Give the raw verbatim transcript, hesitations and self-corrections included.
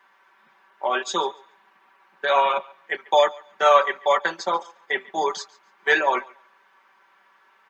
Also, the import the importance of imports will al